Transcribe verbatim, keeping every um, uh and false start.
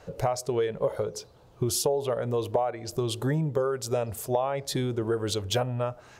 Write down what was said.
that passed away in Uhud, whose souls are in those bodies. Those green birds then fly to the rivers of Jannah,